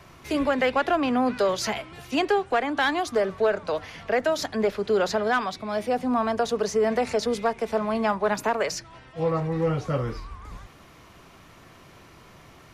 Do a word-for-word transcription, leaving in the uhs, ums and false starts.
cincuenta y cuatro minutos, ciento cuarenta años del puerto, retos de futuro. Saludamos, como decía hace un momento, a su presidente Jesús Vázquez Almuiña. Buenas tardes. Hola, muy buenas tardes.